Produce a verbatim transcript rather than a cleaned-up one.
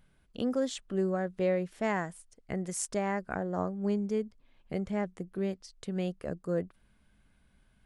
English Blue are very fast, and the Stag are long-winded and have the grit to make a good